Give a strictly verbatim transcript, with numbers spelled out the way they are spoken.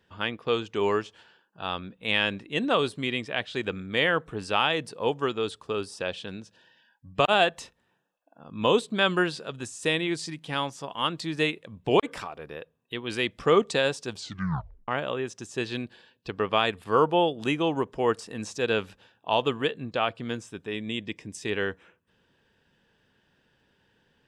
behind closed doors. Um, and in those meetings, actually, the mayor presides over those closed sessions. But uh, most members of the San Diego City Council on Tuesday boycotted it. It was a protest of Maura Elliott's decision to provide verbal legal reports instead of all the written documents that they need to consider.